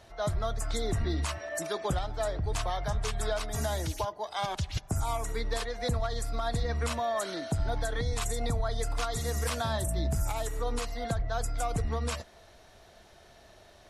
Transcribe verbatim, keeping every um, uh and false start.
Does not keep it. I'll be the reason why you smile every morning, not the reason why you cry every night. I promise you like that cloud promise.